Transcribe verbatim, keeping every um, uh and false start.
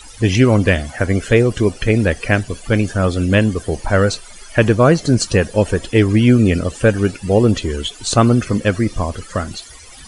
The Girondins, having failed to obtain their camp of twenty thousand men before Paris, had devised instead of it a reunion of Federate volunteers summoned from every part of France.